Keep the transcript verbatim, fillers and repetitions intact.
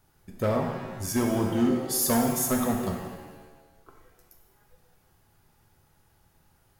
État zéro deux cent Saint-Quentin.